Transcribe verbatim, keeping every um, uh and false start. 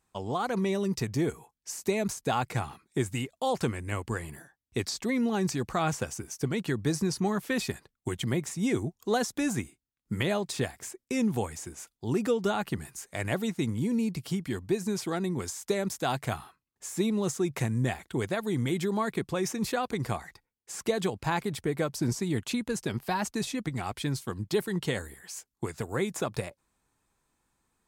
A lot of mailing to do. Stamps dot com is the ultimate no-brainer. It streamlines your processes to make your business more efficient, which makes you less busy. Mail checks, invoices, legal documents, and everything you need to keep your business running with Stamps dot com. Seamlessly connect with every major marketplace and shopping cart. Schedule package pickups and see your cheapest and fastest shipping options from different carriers with rates up to